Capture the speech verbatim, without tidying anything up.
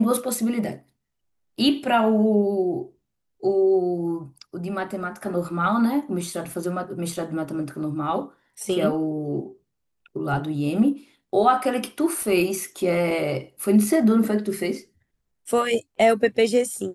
duas possibilidades. Ir para o, o, o de matemática normal, né? O mestrado, fazer o ma- o mestrado de matemática normal, que é Sim. o, o lá do I E M, ou aquele que tu fez, que é. Foi no Sedu, não foi que tu fez? Foi, é o P P G, sim.